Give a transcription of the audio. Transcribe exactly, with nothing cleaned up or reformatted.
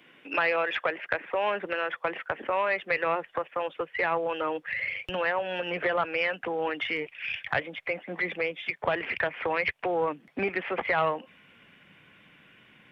maiores qualificações ou menores qualificações, melhor situação social ou não. Não é um nivelamento onde a gente tem simplesmente qualificações por nível social